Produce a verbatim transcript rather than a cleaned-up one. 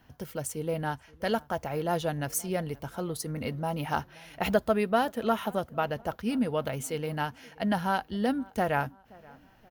الطفلة سيلينا تلقت علاجا نفسيا للتخلص من إدمانها. إحدى الطبيبات لاحظت بعد تقييم وضع سيلينا أنها لم ترى